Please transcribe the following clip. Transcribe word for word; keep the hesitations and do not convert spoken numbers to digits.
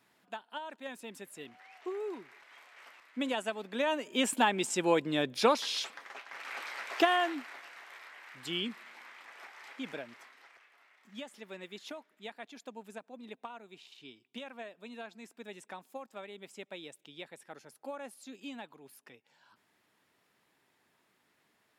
Да, ар пи эм семьдесят семь. У-у-у. Меня зовут Глен, и с нами сегодня Джош, Кен, Ди и Брент. Если вы новичок, я хочу, чтобы вы запомнили пару вещей. Первое, вы не должны испытывать дискомфорт во время всей поездки, ехать с хорошей скоростью и нагрузкой.